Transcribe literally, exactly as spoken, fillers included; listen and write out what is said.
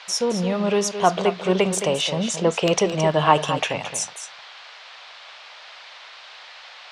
Also, numerous public grilling stations located near the hiking trails.